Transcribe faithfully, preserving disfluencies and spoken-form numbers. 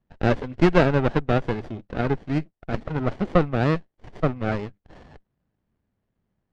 عشان كده انا بحب عسل اسود، عارف ليه؟ عشان اللي حصل معاه حصل معايا.